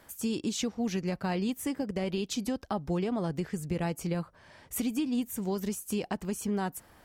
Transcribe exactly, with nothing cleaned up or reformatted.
Еще хуже для коалиции, когда речь идет о более молодых избирателях. Среди лиц в возрасте от восемнадцати